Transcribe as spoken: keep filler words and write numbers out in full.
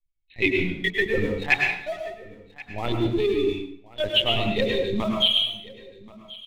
taking them tax. Why would they try and get as much